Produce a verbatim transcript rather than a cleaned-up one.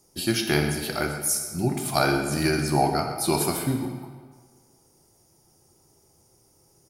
Welche stellen sich als Notfallseelsorger zur Verfügung.